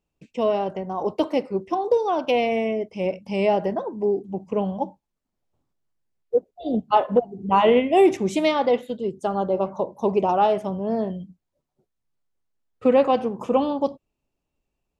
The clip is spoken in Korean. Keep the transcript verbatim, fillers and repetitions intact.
지켜야 되나? 어떻게 그 평등하게 대, 대해야 되나? 뭐, 뭐 그런 거? 음, 날, 뭐, 나를 조심해야 될 수도 있잖아. 내가 거, 거기 나라에서는. 그래가지고 그런 것